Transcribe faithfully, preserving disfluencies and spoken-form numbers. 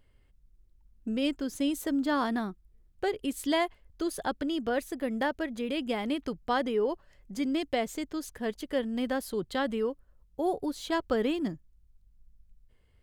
में तुसें गी समझाऽ ना आं पर इसलै तुस अपनी बरसगंढा पर जेह्ड़े गैह्‌ने तुप्पा दे ओ, जिन्ने पैसे तुस खर्च करने दा सोचा दे ओ, ओह् उस शा परें न।